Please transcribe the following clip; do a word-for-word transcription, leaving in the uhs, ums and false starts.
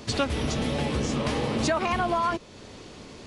Johanna Long.